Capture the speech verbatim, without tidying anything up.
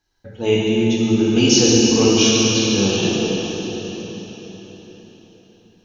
played due to the bass and crunchy explosion.